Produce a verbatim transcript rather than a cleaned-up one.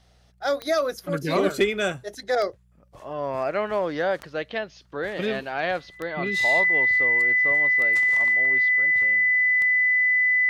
Oh, yo, it's Fortina. It's a goat. Oh, I don't know, yeah, because I can't sprint, and I have sprint on toggle, so it's almost like I'm always sprinting.